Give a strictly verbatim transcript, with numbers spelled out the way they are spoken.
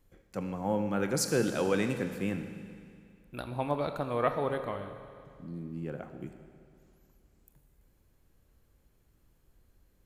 طب ما هو مدغشقر الاولاني كان فين؟ لا ما هما بقى كانوا راحوا ورجعوا يعني. يا لهوي.